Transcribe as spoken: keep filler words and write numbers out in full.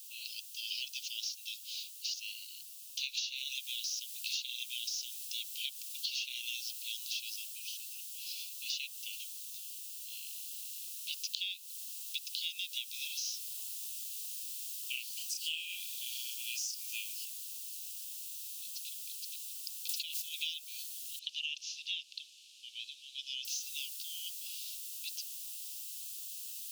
Hatta her defasında işte tek şeyle mi yazsam, iki şeyle mi yazsam deyip hep iki şeyle yazıp yanlış yazan bir sürü eşek diyelim. Bitki, bitkiye ne diyebiliriz? Ya bitkiye resim değil ki. Bitki, bitki, bitki aklıma gelmiyor. O kadar artistliğini yaptım. Mehmet'im o kadar artistliğini yaptım ama bitki.